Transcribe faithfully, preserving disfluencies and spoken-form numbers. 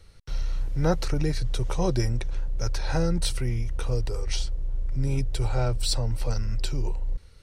Not related to coding, but hands-free coders need to have some fun too.